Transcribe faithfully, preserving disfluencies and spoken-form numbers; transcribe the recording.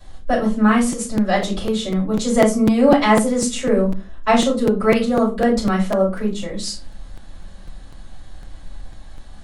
But with my system of education, which is as new as it is true, I shall do a great deal of good to my fellow creatures.